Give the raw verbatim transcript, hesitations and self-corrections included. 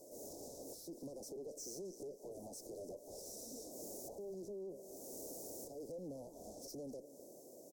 し、まだそれが続いておりますけれど、こういう大変ないちねんだった